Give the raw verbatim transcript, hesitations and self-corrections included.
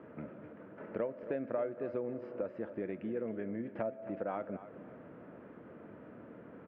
Trotzdem freut es uns, dass sich die Regierung bemüht hat, die Fragen